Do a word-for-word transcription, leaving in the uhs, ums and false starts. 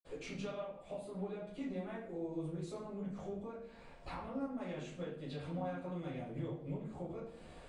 tushunchalar hosil bo'lyaptiki, demak, O'zbekistonning mulk huquqi ta'minlanmagan shu paytgacha himoya qilinmagan. Yo'q, mulk huquqi